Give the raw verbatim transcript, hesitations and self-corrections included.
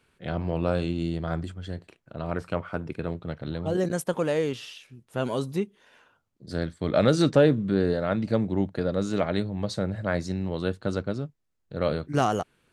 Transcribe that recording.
يا عم والله ما عنديش مشاكل، انا عارف كام حد كده ممكن اكلمهم. خلي الناس تاكل عيش، فاهم قصدي؟ زي الفل، انزل طيب. انا عندي كام جروب كده انزل عليهم مثلا ان احنا عايزين وظايف كذا كذا. ايه رأيك؟ لا لا،